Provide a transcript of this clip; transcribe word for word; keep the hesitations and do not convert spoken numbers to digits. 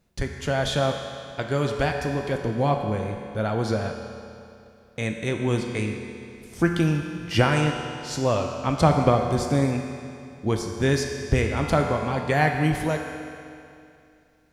Take the trash out. I goes back to look at the walkway that I was at, and it was a freaking giant slug. I'm talking about this thing was this big. I'm talking about my gag reflex.